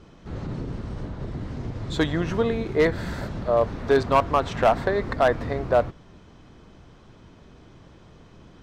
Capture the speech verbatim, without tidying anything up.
So usually if uh, there's not much traffic, I think that